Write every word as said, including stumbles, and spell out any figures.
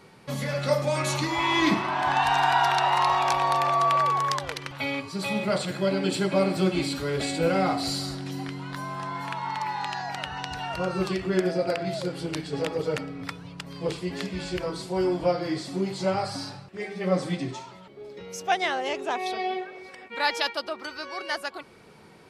Wielkopolski! Zespół bracia, kłaniamy się bardzo nisko. Jeszcze raz. Bardzo dziękujemy za tak liczne przybycie, za to, że poświęciliście nam swoją uwagę i swój czas. Pięknie was widzieć. Wspaniale, jak zawsze. Bracia, to dobry wybór na zakończenie.